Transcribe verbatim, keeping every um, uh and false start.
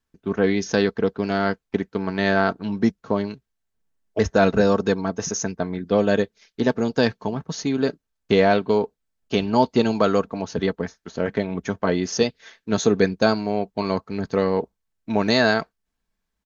Tú revisas, yo creo que una criptomoneda, un Bitcoin, está alrededor de más de sesenta mil dólares. Y la pregunta es, ¿cómo es posible que algo que no tiene un valor como sería, pues, tú sabes que en muchos países nos solventamos con lo- nuestra moneda